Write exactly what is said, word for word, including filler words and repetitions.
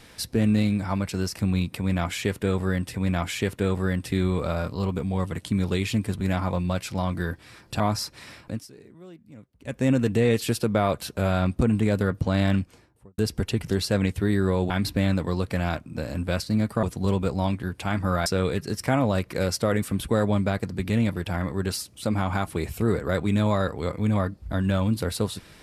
spending? How much of this can we can we now shift over and can we now shift over into uh, a little bit more of an accumulation because we now have a much longer toss? It's really, you know, at the end of the day, it's just about um, putting together a plan for this particular seventy-three year old time span that we're looking at the investing across with a little bit longer time horizon. So it's it's kind of like uh, starting from square one back at the beginning of retirement. We're just somehow halfway through it, right? We know our we know our our knowns, our social